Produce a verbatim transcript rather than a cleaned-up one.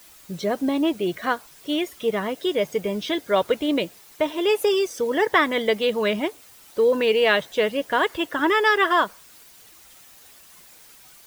जब मैंने देखा कि इस किराए की रेजिडेंशियल प्रॉपर्टी में पहले से ही सोलर पैनल लगे हुए हैं, तो मेरे आश्चर्य का ठिकाना ना रहा।